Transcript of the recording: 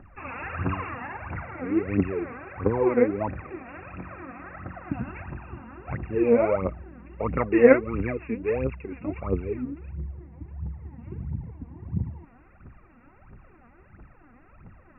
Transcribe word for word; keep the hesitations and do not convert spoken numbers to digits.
Aqui é outra B R duzentos e dez que eles estão fazendo.